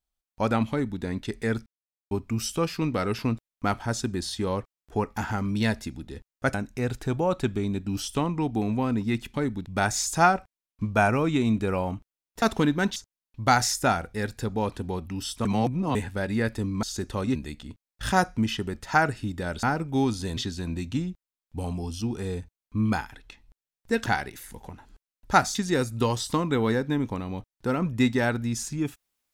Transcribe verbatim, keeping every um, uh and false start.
آدم‌هایی بودن که ارتباط با دوستاشون براشون مبحث بسیار پر اهمیتی بوده و ارتباط بین دوستان رو به عنوان یک پای بود بستر برای این درام تحت کنید. من بستر ارتباط با دوستان مبنا محوریت ستایندگی ختم میشه به طرحی در مرگ و زندگی با موضوع مرگ ده تعریف بکنم. پس چیزی از داستان روایت نمی کنم و دارم دگردیسی